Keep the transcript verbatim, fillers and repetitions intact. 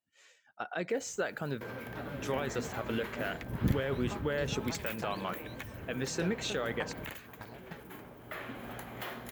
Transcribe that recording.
I guess that kind of drives us to have a look at where we where should we spend our money, and it's a mixture, I guess.